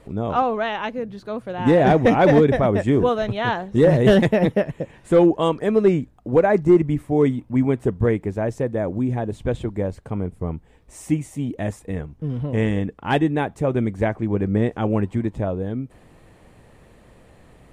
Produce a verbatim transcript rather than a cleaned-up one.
No. Oh, right. I could just go for that. Yeah, I, w- I would if I was you. Well, then, yes. Yeah. yeah. So, um, Emily, what I did before y- we went to break is I said that we had a special guest coming from C C S M. Mm-hmm. And I did not tell them exactly what it meant. I wanted you to tell them.